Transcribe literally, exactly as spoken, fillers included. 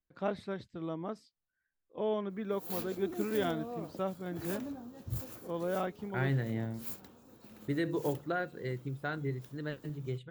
karşılaştırılamaz. O onu bir lokmada götürür yani timsah bence. Olaya hakim olur. Aynen ya. Bir de bu oklar e, timsahın derisini bence geçmez.